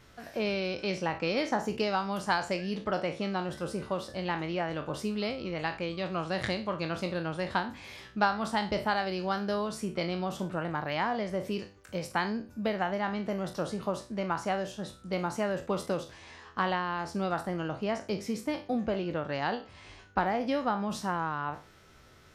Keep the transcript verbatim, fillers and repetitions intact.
eh, es la que es, así que vamos a seguir protegiendo a nuestros hijos en la medida de lo posible y de la que ellos nos dejen, porque no siempre nos dejan. Vamos a empezar averiguando si tenemos un problema real, es decir, ¿están verdaderamente nuestros hijos demasiado, demasiado expuestos a las nuevas tecnologías? ¿Existe un peligro real? Para ello vamos a